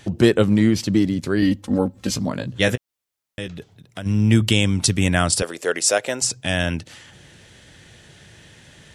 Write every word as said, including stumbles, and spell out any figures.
bit of news to be at E three, we're disappointed. Yeah, they had a new game to be announced every thirty seconds, and